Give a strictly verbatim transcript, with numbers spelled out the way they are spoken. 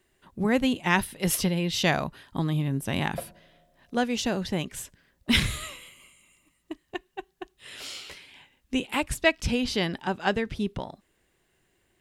Where the F is today's show? Only he didn't say F. Love your show. Thanks. The expectation of other people